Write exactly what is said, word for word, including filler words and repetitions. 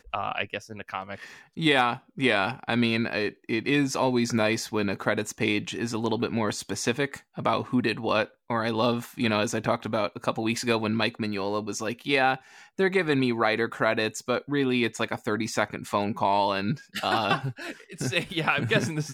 uh, I guess, in the comic. Yeah, yeah. I mean, it, it is always nice when a credits page is a little bit more specific about who did what. Or I love, you know, as I talked about a couple weeks ago when Mike Mignola was like, yeah, they're giving me writer credits, but really it's like a thirty second phone call. And uh... it's, yeah, I'm guessing this is